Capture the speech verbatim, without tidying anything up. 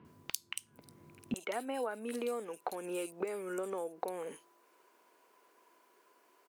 ìdá mẹ́wàá mílíọ̀nù kan ní ẹgbẹ̀rún lọ́nà ọgọ́rùn-ún